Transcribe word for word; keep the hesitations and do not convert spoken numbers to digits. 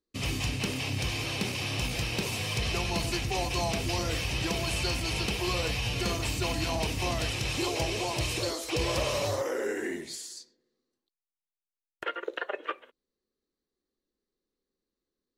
No mercy for the weak, your resistance is bleak. Gonna show your face, you won't want this grace.